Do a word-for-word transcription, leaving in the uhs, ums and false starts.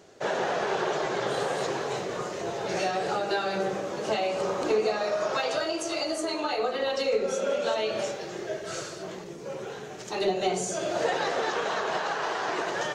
Oh no. Okay, here we go. Wait, do I need to do it in the same way? What did I do? Something like... I'm gonna miss.